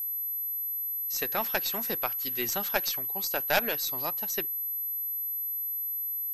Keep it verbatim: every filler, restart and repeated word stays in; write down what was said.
Cette infraction fait partie des infractions constatables sans interception.